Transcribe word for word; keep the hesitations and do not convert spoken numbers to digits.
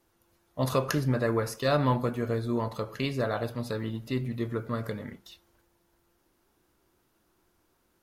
Entreprises Madawaska, membre du réseau Entreprises à la responsabilité du développement économique.